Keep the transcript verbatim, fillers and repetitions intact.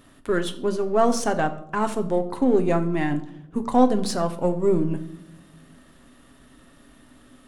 First was a well-set-up, affable, cool young man who called himself Orun.